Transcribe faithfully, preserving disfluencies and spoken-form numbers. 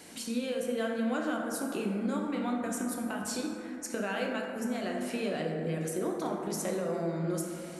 Puis euh, ces derniers mois, j'ai l'impression qu'énormément de personnes sont parties. Parce que pareil, ma cousine, elle a fait, elle est restée longtemps en plus, elle en Australie.